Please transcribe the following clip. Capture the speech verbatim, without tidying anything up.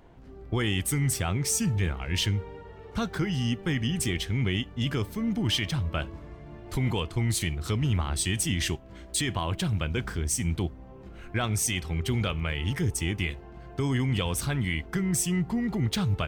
为增强信任而生，它可以被理解成为一个分布式账本，通过通讯和密码学技术确保账本的可信度，让系统中的每一个节点都拥有参与更新公共账本